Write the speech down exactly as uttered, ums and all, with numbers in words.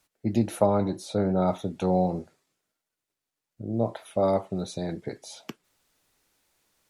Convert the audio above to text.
He did find it soon after dawn, not far from the sandpits.